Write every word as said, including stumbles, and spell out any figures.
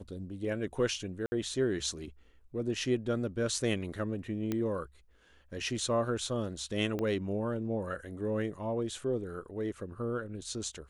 and began to question very seriously whether she had done the best thing in coming to New York, as she saw her son staying away more and more and growing always further away from her and his sister.